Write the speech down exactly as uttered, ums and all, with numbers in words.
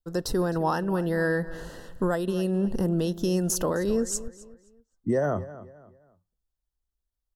the two in one when you're writing and making stories? Yeah.